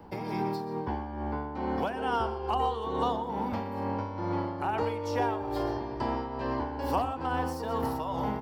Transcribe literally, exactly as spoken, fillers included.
When I'm all alone, I reach out for my cell phone.